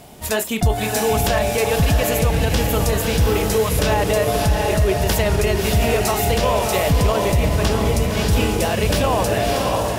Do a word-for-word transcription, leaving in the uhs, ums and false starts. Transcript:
Svensk hiphop lite råsäker. Jag dricker så slocknat ut som sen stickor i blåsväder. Det skiter sämre än det leva, stäng av det. Jag är med Pimpen, ungen i Ikea, reklamen.